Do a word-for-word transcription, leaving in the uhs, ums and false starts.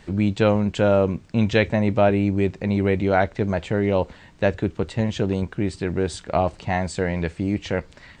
We don't um, inject anybody with any radioactive material that could potentially increase the risk of cancer in the future.